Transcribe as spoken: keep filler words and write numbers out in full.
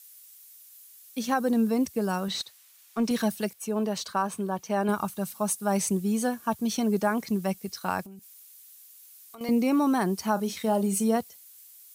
Ich habe dem Wind gelauscht, und die Reflexion der Straßenlaterne auf der frostweißen Wiese hat mich in Gedanken weggetragen. Und in dem Moment habe ich realisiert,